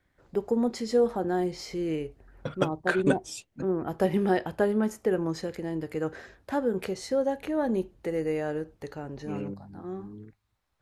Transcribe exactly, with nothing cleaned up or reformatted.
どこも地上波ないし、まあ当たりも、悲しい。うん、当たり前、当たり前っつったら申し訳ないんだけど、多分決勝だけは日テレでやるって感じうなのかな。ん。